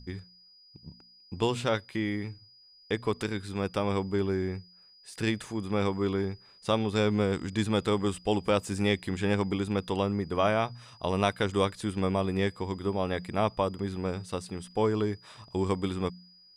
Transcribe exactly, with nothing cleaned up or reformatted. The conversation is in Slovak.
Bolšáky, ekotrh sme tam robili, street food sme robili. Samozrejme, vždy sme to robili v spolupráci s niekým, že nerobili sme to len my dvaja, ale na každú akciu sme mali niekoho, kto mal nejaký nápad, my sme sa s ním spojili a urobili sme